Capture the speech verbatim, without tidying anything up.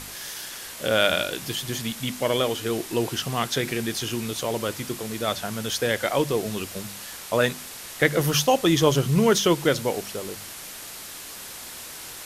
Uh, dus dus die, die parallel is heel logisch gemaakt. Zeker in dit seizoen dat ze allebei titelkandidaat zijn met een sterke auto onder de kont. Alleen, kijk, een Verstappen die zal zich nooit zo kwetsbaar opstellen.